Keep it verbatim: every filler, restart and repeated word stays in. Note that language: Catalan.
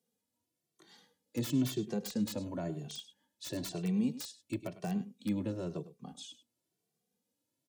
És una ciutat sense muralles, sense límits i per tant lliure de dogmes.